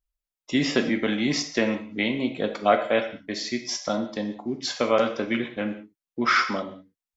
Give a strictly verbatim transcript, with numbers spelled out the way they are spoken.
Dieser überließ den wenig ertragreichen Besitz dann dem Gutsverwalter Wilhelm Buschmann.